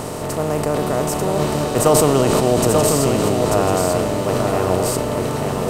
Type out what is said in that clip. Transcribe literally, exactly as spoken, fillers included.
when they go to grad school. It's also really cool to, it's also really cool to uh, see like panels.